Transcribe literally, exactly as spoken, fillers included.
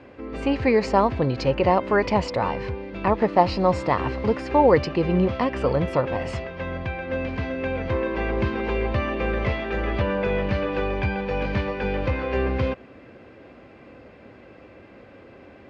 See for yourself when you take it out for a test drive. Our professional staff looks forward to giving you excellent service.